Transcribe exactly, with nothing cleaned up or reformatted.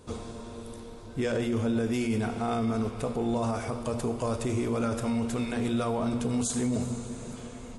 يا أيها الذين آمنوا اتقوا الله حق تقاته ولا تموتن إلا وأنتم مسلمون